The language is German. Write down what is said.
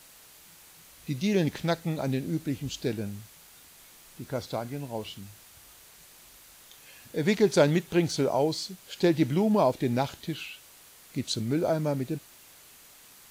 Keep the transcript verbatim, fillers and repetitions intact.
Die Dielen knacken an den üblichen Stellen. Die Kastanien rauschen. Er wickelt sein Mitbringsel aus, stellt die Blume auf den Nachttisch, geht zum Mülleimer mit dem